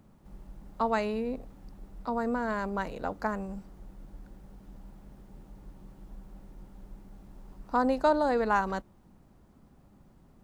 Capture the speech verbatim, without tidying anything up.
เอาไว้เอาไว้มาใหม่แล้วกันเพราะนี้ก็เลยเวลามา